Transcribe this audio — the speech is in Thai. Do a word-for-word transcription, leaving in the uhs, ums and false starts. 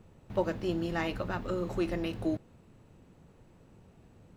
ปกติมีอะไรก็แบบเออคุยกันในกลุ่ม